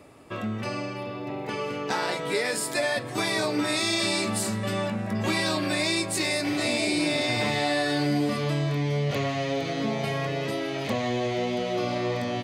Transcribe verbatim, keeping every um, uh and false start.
I guess that we'll meet, we'll meet in the end.